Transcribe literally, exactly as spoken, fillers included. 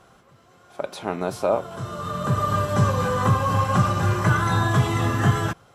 If I turn this up.